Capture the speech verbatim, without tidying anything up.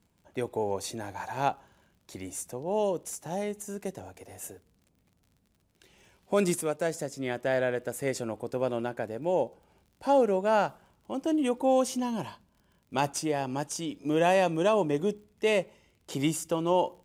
旅行をしながらキリストを伝え続けたわけです。本日私たちに与えられた聖書の言葉の中でも、パウロが本当に旅行をしながら町や町、村や村を巡ってキリストの